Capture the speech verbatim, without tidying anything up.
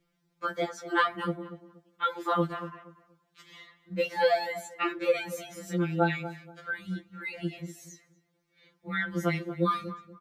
But that's what I know. I'm gonna follow God. Because I've been in seasons in my life pre previous where I was like one